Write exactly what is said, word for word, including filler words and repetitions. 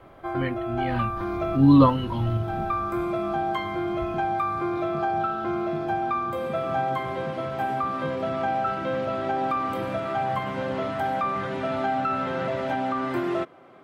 niyan, Oolong Ong.